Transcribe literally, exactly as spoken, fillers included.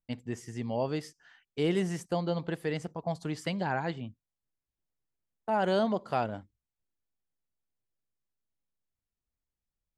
desses imóveis, eles estão dando preferência para construir sem garagem? Caramba, cara.